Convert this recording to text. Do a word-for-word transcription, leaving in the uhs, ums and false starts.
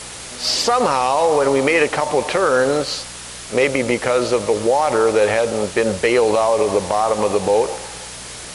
Somehow, when we made a couple turns, maybe because of the water that hadn't been bailed out of the bottom of the boat,